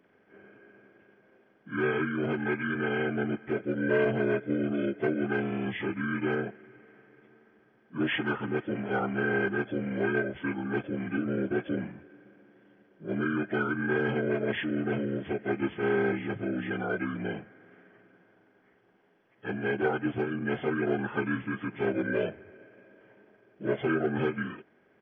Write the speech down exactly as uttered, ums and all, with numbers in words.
يا أيها الذين آمنوا اتقوا الله وقولوا قولا سديدا يصلح لكم أعمالكم ويغفر لكم ذنوبكم ومن يطع الله ورسوله فقد فاز فوزا عظيما. أما بعد، فإن خير الحديث كتاب الله وخير الهدي